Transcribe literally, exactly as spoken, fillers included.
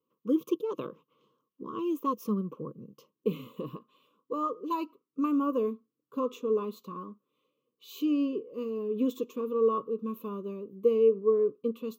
live together. Why is that so important? Well, like my mother, cultural lifestyle. She uh, used to travel a lot with my father. They were interested